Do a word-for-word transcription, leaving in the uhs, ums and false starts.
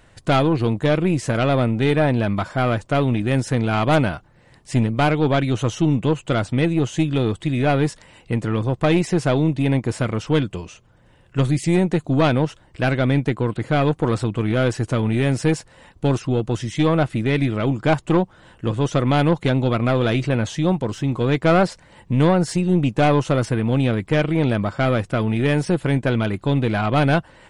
Estado, John Kerry izará la bandera en la embajada estadounidense en La Habana. Sin embargo, varios asuntos, tras medio siglo de hostilidades entre los dos países, aún tienen que ser resueltos. Los disidentes cubanos, largamente cortejados por las autoridades estadounidenses por su oposición a Fidel y Raúl Castro, los dos hermanos que han gobernado la isla-nación por cinco décadas, no han sido invitados a la ceremonia de Kerry en la embajada estadounidense frente al malecón de La Habana,